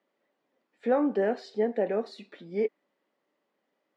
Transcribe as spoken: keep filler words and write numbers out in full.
Flanders vient alors supplier